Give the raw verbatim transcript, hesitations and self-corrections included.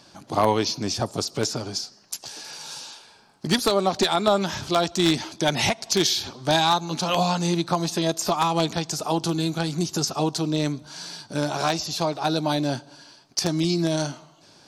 Brauche ich nicht, habe was Besseres. Dann gibt es aber noch die anderen, vielleicht die dann hektisch werden und sagen, oh nee, wie komme ich denn jetzt zur Arbeit? Kann ich das Auto nehmen? Kann ich nicht das Auto nehmen? Äh, erreiche ich heute alle meine Termine?